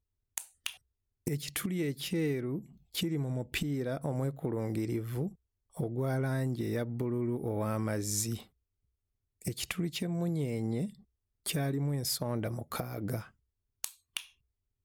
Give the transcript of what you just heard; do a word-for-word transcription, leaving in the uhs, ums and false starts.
Ekituli ekyeru kiri mu mupiira omwekulungirivu ogwa langi eya bbululu ow'amazzi. Ekituli ky'emmunyeenye kyalimu ensonda mukaaga.